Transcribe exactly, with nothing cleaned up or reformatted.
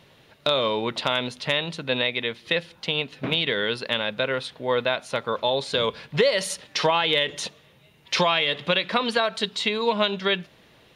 O times ten to the negative fifteenth meters, and I better score that sucker also. This, try it, try it, but it comes out to two hundred